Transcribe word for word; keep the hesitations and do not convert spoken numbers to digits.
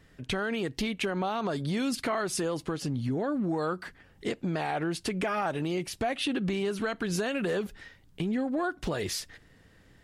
attorney, a teacher, a mom, a used car salesperson, your work, it matters to God, and He expects you to be His representative in your workplace.